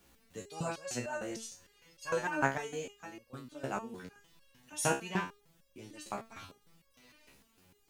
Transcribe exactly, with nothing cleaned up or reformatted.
de todas las edades salgan a la calle al encuentro de la burla, la sátira y el desparpajo.